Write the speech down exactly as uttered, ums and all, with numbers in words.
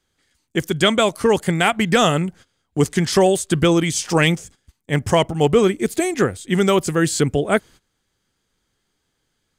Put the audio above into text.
If the dumbbell curl cannot be done with control, stability, strength, and proper mobility, it's dangerous, even though it's a very simple exercise.